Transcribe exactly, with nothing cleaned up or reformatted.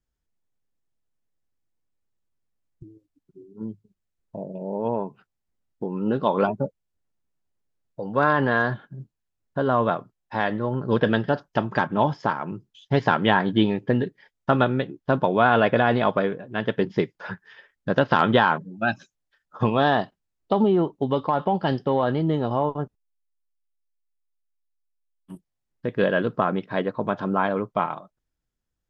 อืมอ๋อผมนึกออกแล้ว ผมว่านะถ้าเราแบบแผนล่วงโอ้แต่มันก็จำกัดเนาะสามให้สามอย่างจริงๆถ้านึกถ้ามันไม่ถ้าบอกว่าอะไรก็ได้นี่เอาไปน่าจะเป็นสิบแต่ถ้าสามอย่างผมว่าผมว่าต้องมีอุปกรณ์ป้องกันตัวนิดนึงอะเพราะว่าจะเกิดอะไรหรือเปล่ามีใครจะเข้ามาทำร้ายเราหรือเปล่า